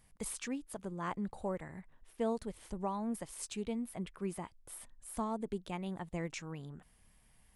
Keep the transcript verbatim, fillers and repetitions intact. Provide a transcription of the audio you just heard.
The streets of the Latin Quarter, filled with throngs of students and grisettes, saw the beginning of their dream.